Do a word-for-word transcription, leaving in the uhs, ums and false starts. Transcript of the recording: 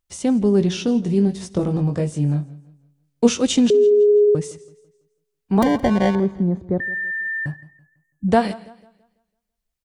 Всем было решил двинуть в сторону магазина. Уж очень ж***лось. Мало понравилось мне сперва. Да.